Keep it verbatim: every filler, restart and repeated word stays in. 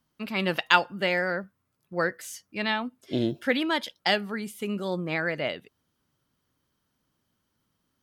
kind of out there works, you know? Mm-hmm. Pretty much every single narrative